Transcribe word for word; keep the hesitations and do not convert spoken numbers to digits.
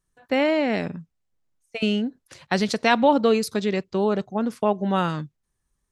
Até, sim, a gente até abordou isso com a diretora, quando for alguma